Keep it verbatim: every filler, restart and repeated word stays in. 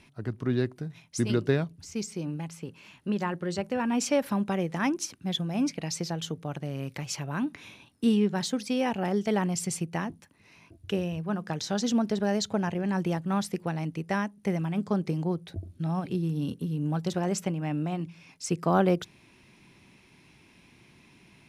aquest projecte? Sí, Bibliotea? Sí, sí, merci. Mira, el projecte va néixer fa un parell d'anys, més o menys, gràcies al suport de CaixaBank, i va sorgir arrel de la necessitat que, bueno, que els socis moltes vegades quan arriben al diagnòstic o a l'entitat te demanen contingut, no? I, i moltes vegades tenim en ment psicòlegs,